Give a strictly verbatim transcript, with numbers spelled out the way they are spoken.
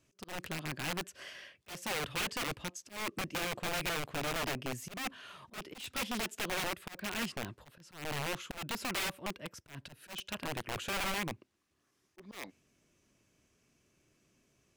Clara Geiwitz gestern und heute in Potsdam mit ihren Kolleginnen und Kollegen der G sieben und ich spreche jetzt darüber mit Volker Eichner, Professor an der Hochschule Düsseldorf und Experte für Stadtentwicklung. Schönen Morgen. Guten Morgen.